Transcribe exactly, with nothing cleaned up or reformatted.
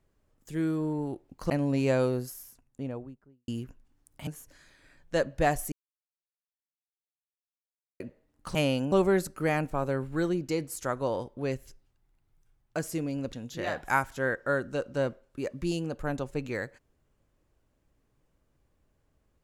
through and Leo's, you know, weekly that Bessie Clover's grandfather really did struggle with assuming the relationship yes. after or the the yeah, being the parental figure.